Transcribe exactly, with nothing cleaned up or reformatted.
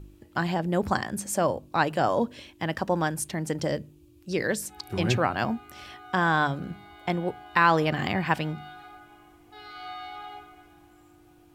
I have no plans. So I go, and a couple months turns into years oh, in right. Toronto. Um, and Allie and I are having